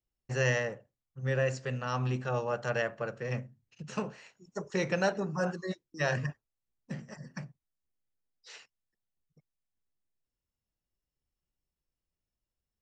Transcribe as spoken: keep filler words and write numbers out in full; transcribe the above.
है, मेरा इस पे नाम लिखा हुआ था रैपर पे। तो ये तो फेंकना तो बंद नहीं किया है।